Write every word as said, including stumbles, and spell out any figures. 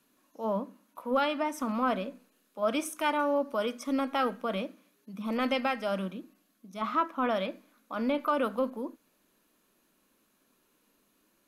ओ खुआइबा समय परिष्कार और परिच्छन्नता उपरे ध्यान देबा जरूरी, जहा फल अनेक रोग को